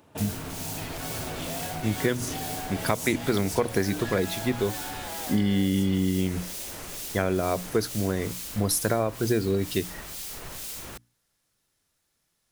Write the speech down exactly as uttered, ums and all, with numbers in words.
¿Y qué? Un capi, pues un cortecito por ahí chiquito. Y, y hablaba pues como de, mostraba pues eso de que